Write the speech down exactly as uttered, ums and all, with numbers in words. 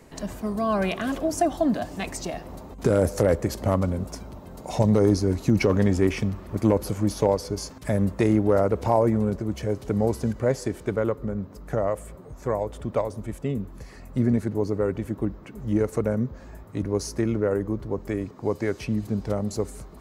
To Ferrari and also Honda next year. The threat is permanent. Honda is a huge organization with lots of resources, and they were the power unit which had the most impressive development curve throughout two thousand fifteen. Even if it was a very difficult year for them, it was still very good what they, what they achieved in terms of